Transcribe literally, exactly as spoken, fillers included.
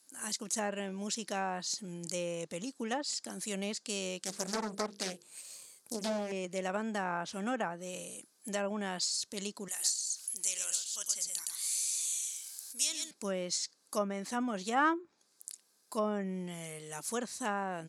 a escuchar músicas de películas, canciones que, que formaron parte de, de la banda sonora de, de algunas películas de los ochenta. Bien, pues comenzamos ya con la fuerza